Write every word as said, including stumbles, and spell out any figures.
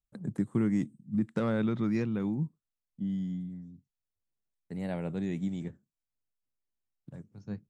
Te juro que yo estaba el otro día en la U y tenía laboratorio de química. La cosa es